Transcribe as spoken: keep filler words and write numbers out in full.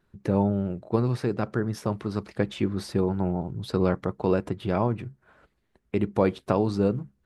Então, quando você dá permissão para os aplicativos seu no, no celular para coleta de áudio, ele pode estar usando.